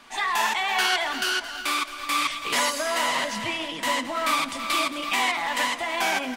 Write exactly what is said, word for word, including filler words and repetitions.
You'll always be the one to give me everything.